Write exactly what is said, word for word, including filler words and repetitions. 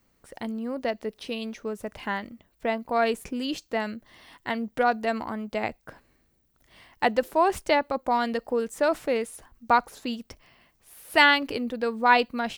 and knew that the change was at hand. Francois leashed them and brought them on deck. At the first step upon the cool surface, Buck's feet sank into the white mush